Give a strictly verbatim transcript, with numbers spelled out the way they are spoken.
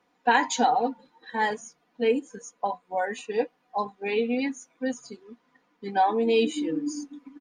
Patchogue has places of worship of various Christian denominations.